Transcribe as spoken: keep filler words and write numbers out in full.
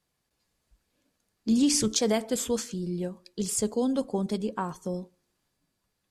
Gli succedette suo figlio, il secondo conte di Atholl.